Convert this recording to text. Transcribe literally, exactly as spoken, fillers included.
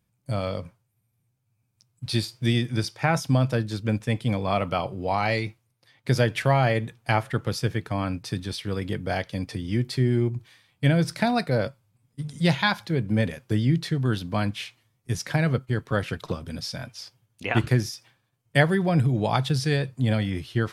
uh, just the this past month, I've just been thinking a lot about why, because I tried after Pacificon to just really get back into YouTube. You know, it's kind of like a, you have to admit it, the YouTubers bunch is kind of a peer pressure club in a sense. Yeah. Because everyone who watches it, you know, you hear